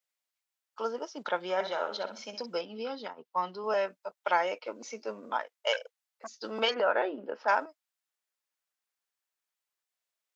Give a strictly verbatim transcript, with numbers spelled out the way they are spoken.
Inclusive, assim, para viajar, eu já me sinto bem em viajar. E quando é pra praia que eu me sinto mais, é, me sinto melhor ainda, sabe?